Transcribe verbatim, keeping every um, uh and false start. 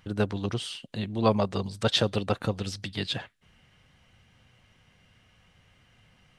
de buluruz. E, bulamadığımızda çadırda kalırız bir gece.